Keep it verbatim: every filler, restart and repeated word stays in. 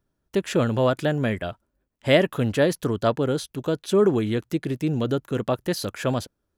ते क्षणभवांतल्यान मेळटा, हेर खंयच्याय स्रोतापरस तुका चड वैयक्तीक रितीन मदत करपाक ते सक्षम आसात.